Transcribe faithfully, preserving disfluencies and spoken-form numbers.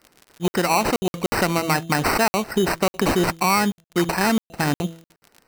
You could also work with someone like myself who focuses on retirement planning